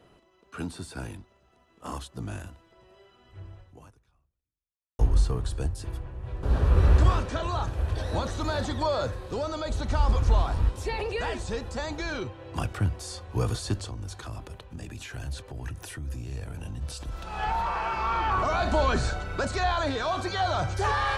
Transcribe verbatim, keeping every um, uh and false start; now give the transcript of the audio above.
Prince Hussein asked the man why the carpet was so expensive. Come on, cuddle up! What's the magic word? The one that makes the carpet fly? Tengu! That's it, Tengu! My prince, whoever sits on this carpet, may be transported through the air in an instant. All right, boys, let's get out of here, all together!